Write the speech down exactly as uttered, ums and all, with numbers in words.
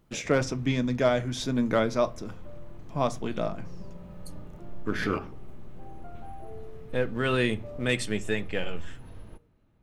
stress of being the guy who's sending guys out to possibly die. For sure. It really makes me think of